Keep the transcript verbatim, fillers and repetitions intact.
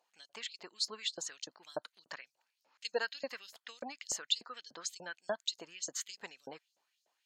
на тешките услови што се очекуваат утре. Температурите во вторник се очекува да достигнат над четириесет степени во некои